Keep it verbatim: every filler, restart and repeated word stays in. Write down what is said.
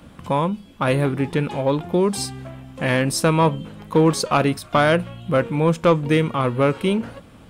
com. I have written all codes, and some of codes are expired but most of them are working.